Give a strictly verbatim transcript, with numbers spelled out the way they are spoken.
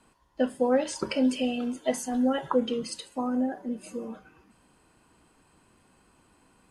The forest contains a somewhat reduced fauna and flora.